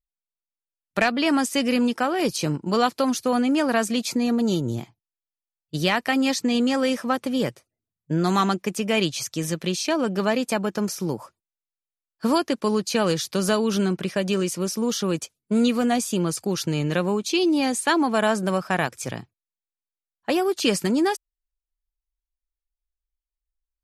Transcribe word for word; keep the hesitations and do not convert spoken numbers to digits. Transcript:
Проблема с Игорем Николаевичем была в том, что он имел различные мнения. Я, конечно, имела их в ответ, но мама категорически запрещала говорить об этом вслух. Вот и получалось, что за ужином приходилось выслушивать невыносимо скучные нравоучения самого разного характера. А я вот честно, не на